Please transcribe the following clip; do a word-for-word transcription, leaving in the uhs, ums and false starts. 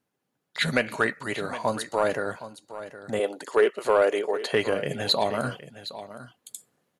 German grape breeder Hans Breiter named the grape variety Ortega in his honor.